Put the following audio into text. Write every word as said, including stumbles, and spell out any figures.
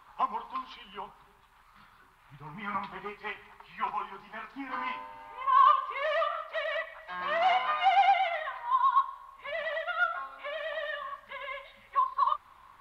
Ha morto Lucilio. Vi dormio, non vedete? Io voglio divertirmi. Divertirti?